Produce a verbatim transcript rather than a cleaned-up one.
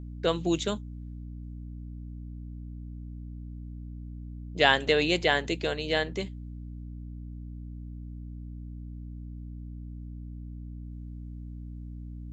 तुम पूछो। जानते भैया जानते, क्यों नहीं जानते।